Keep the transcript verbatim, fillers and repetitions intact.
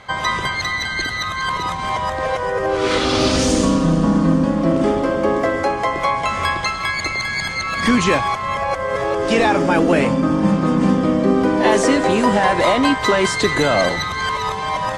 Kuja, get out of my way. As if you have any place to go.